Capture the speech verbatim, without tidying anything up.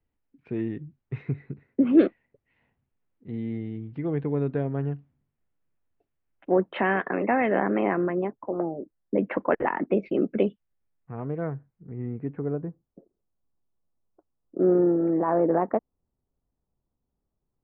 Sí. ¿Y qué comiste cuando te da maña? Pucha, a mí la verdad me da maña como de chocolate siempre. Ah, mira, ¿y qué chocolate? Mm, la verdad